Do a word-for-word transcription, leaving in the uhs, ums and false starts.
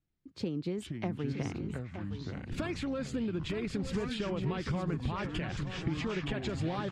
changes, changes everything. everything. Thanks for listening to the Jason Smith Show with Mike Harmon podcast. Be sure to catch us live